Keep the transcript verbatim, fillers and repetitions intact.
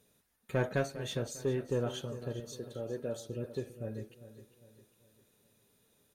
کرکس نشسته، درخشانترین ستاره در صورت فلک